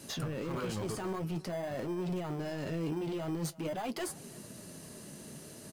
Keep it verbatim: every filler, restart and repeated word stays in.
jakieś niesamowite miliony, miliony zbiera i to jest